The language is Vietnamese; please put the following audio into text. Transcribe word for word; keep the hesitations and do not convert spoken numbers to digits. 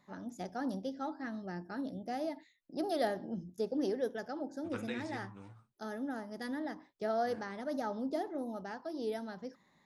vẫn sẽ có những cái khó khăn và có những cái giống như là chị cũng hiểu được là có một số người Vấn sẽ đề nói riêng là đúng không? ờ đúng rồi, người ta nói là trời ơi, Dạ. bà đó bà giàu muốn chết luôn mà bà có gì đâu mà phải